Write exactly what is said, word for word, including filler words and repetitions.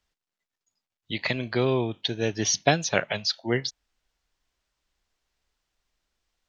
You can go to the dispenser and squirt